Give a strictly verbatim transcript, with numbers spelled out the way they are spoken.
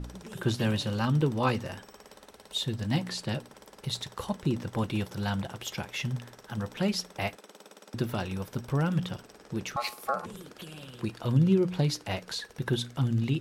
because there is a lambda y there. So the next step is to copy the body of the lambda abstraction and replace x with the value of the parameter, which we only replace x because only